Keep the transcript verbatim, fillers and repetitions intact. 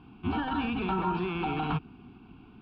జరిగెనులే